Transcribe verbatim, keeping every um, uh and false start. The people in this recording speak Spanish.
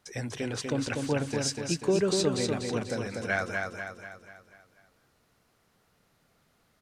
entre los contrafuertes y coros sobre la puerta de entrada.